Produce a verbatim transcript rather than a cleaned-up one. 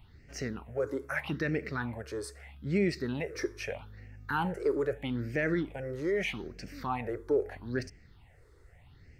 were the academic languages used in literature, and it would have been very unusual to find a book written